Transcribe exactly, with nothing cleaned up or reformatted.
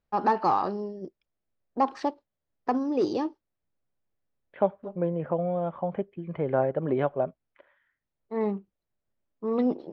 Ờ, Bạn có đọc sách tâm lý không? Không, mình thì không không thích thể loại tâm lý học lắm. Ừ. Mình